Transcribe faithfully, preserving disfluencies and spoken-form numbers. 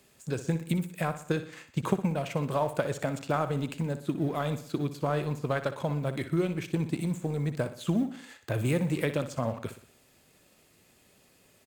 Das sind Impfärzte, die gucken da schon drauf. Da ist ganz klar, wenn die Kinder zu U eins, zu U zwei und so weiter kommen, da gehören bestimmte Impfungen mit dazu. Da werden die Eltern zwar noch gefragt.